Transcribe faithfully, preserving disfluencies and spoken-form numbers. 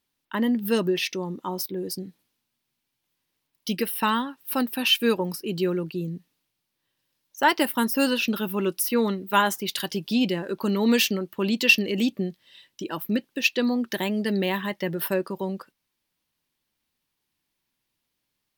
einen Wirbelsturm auslösen. Die Gefahr von Verschwörungsideologien. Seit der Französischen Revolution war es die Strategie der ökonomischen und politischen Eliten, die auf Mitbestimmung drängende Mehrheit der Bevölkerung